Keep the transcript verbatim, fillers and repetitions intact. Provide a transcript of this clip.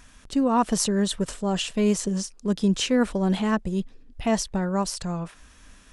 Two officers with flushed faces, looking cheerful and happy, passed by Rostov.